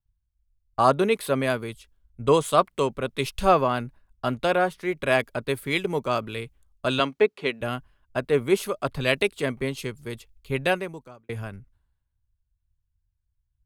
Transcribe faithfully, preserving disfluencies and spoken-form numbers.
ਆਧੁਨਿਕ ਸਮਿਆਂ ਵਿੱਚ, ਦੋ ਸਭ ਤੋਂ ਪ੍ਰਤਿਸ਼ਠਾਵਾਨ ਅੰਤਰਰਾਸ਼ਟਰੀ ਟਰੈਕ ਅਤੇ ਫੀਲਡ ਮੁਕਾਬਲੇ ਓਲੰਪਿਕ ਖੇਡਾਂ ਅਤੇ ਵਿਸ਼ਵ ਅਥਲੈਟਿਕਸ ਚੈਂਪੀਅਨਸ਼ਿਪ ਵਿੱਚ ਖੇਡਾਂ ਦੇ ਮੁਕਾਬਲੇ ਹਨ।